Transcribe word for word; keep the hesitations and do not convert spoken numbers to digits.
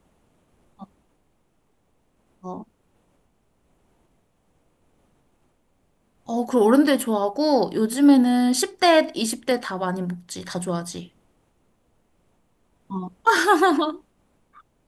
어, 어. 어, 그럼 어른들 좋아하고 요즘에는 십 대, 이십 대 다 많이 먹지. 다 좋아하지. 어.